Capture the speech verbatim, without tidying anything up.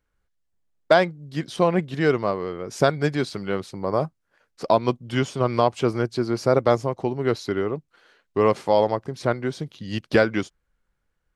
Ben gir- sonra giriyorum abi eve. Sen ne diyorsun biliyor musun bana? Anlat diyorsun hani ne yapacağız ne edeceğiz vesaire. Ben sana kolumu gösteriyorum. Böyle hafif ağlamaktayım. Sen diyorsun ki Yiğit gel diyorsun.